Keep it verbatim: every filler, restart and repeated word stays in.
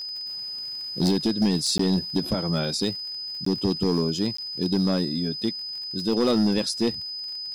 Les études de médecine, de pharmacie, d'odontologie et de maïeutique se déroulent à l'université.